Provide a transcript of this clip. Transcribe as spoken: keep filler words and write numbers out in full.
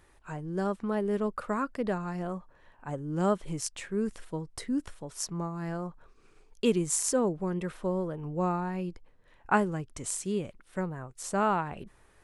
I love my little crocodile. I love his truthful, toothful smile. It is so wonderful and wide. I like to see it from outside.